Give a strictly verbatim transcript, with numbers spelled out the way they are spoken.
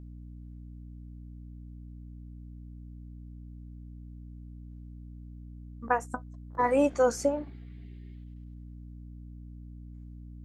Bastante clarito, sí.